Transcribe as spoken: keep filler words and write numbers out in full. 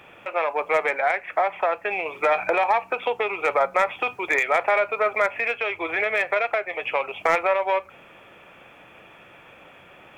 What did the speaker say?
با و بالعکس از ساعت نوزده الی هفت صبح روز بعد مسدود بوده و تردد از مسیر جایگزین محور قدیم چالوس مرزن آباد